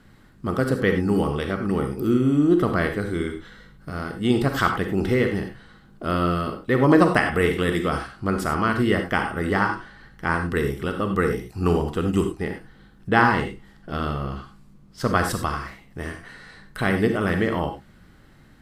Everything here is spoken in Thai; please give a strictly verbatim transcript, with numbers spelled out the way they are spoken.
มันก็จะเป็นหน่วงเลยครับหน่วงอื้อลงไปก็คือยิ่งถ้าขับในกรุงเทพเนี่ย เอ่อ เรียกว่าไม่ต้องแตะเบรกเลยดีกว่ามันสามารถที่จะกะระยะการเบรกแล้วก็เบรกหน่วงจนหยุดเนี่ยได้สบายๆนะใครนึกอะไรไม่ออก